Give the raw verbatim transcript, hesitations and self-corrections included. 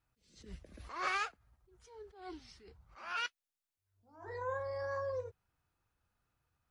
идем дальше.